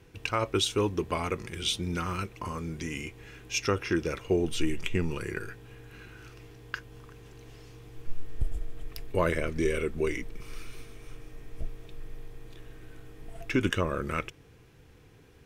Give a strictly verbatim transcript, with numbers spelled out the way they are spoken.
The top is filled, the bottom is not on the structure that holds the accumulator. Why have the added weight? To the car, not